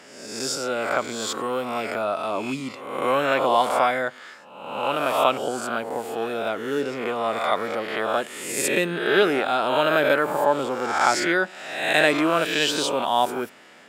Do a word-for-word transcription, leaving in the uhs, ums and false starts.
This is a company that's growing like a, a weed, growing like a wildfire. One of my fun holds in my portfolio that really doesn't get a lot of coverage out here, but it's been really uh, one of my better performers over the past year. And I do want to finish this one off with